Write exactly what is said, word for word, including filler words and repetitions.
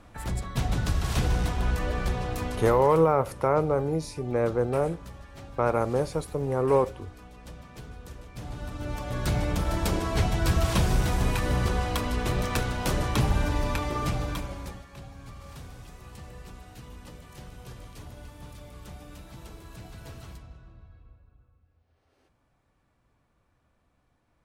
Και όλα αυτά να μην συνέβαιναν παρά μέσα στο μυαλό του.